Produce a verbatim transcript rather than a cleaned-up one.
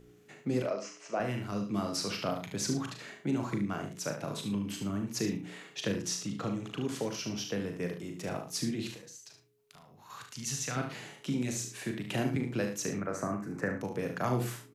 Mehr als zweieinhalb Mal so stark besucht wie noch im Mai zweitausendneunzehn, stellt die Konjunkturforschungsstelle der E T H Zürich fest. Auch dieses Jahr ging es für die Campingplätze im rasanten Tempo bergauf.